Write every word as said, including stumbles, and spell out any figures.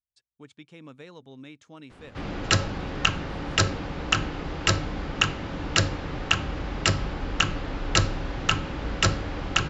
which became available May twenty-fifth.